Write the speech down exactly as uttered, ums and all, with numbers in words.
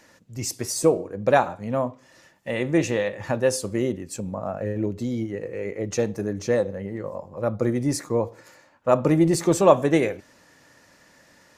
di spessore, bravi, no? E invece adesso vedi, insomma, Elodie e, e gente del genere che io rabbrividisco, rabbrividisco solo a vedere.